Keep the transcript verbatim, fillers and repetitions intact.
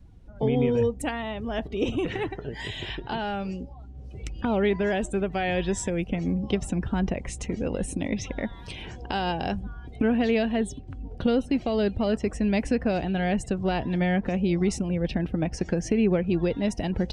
Old time lefty. um, I'll read the rest of the bio just so we can give some context to the listeners here. Uh, Rogelio has closely followed politics in Mexico and the rest of Latin America. He recently returned from Mexico City, where he witnessed and participated